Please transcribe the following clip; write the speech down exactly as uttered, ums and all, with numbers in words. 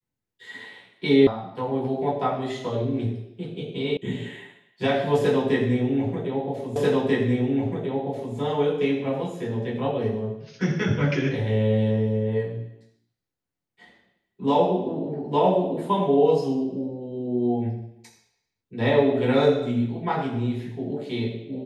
Então eu vou contar uma historinha. Já que você não teve nenhum, nenhuma confusão, você não teve nenhum, nenhuma confusão, eu tenho pra você, não tem problema. Ok. É, Logo, o, o- logo o famoso, o, né, o grande, o magnífico, o quê?